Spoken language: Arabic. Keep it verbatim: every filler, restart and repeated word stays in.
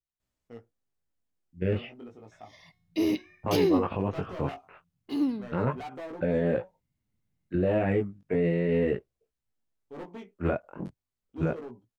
ها. انا ماشي. بحب الاسئله الصعبه. طيب انا خلاص اخترت ولا اخترت. لا؟ ماشي، انا اللاعب ده اوروبي. آه لاعب آه. اوروبي. لا. مش لا. اوروبي.